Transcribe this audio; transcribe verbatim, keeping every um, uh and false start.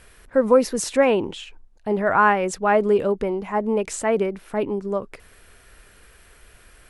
Her voice was strange, and her eyes, widely opened, had an excited, frightened look.